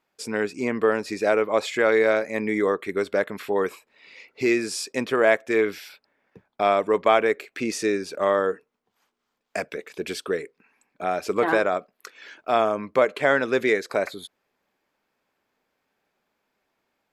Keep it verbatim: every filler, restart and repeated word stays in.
Listeners, Ian Burns, he's out of Australia and New York. He goes back and forth. His interactive uh, robotic pieces are epic. They're just great. Uh, so look yeah. that up. Um, but Karen Olivier's class was